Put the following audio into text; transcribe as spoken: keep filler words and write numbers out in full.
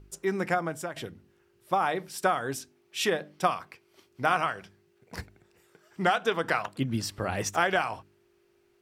in the comment section. Five stars, shit talk. Not hard. Not difficult. You'd be surprised. I know.